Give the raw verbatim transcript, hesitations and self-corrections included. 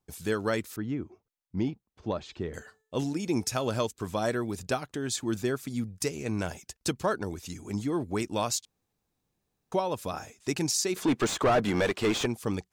if they're right for you. Meet PlushCare, a leading telehealth provider with doctors who are there for you day and night to partner with you in your weight loss. Qualify, they can safely prescribe you medication from the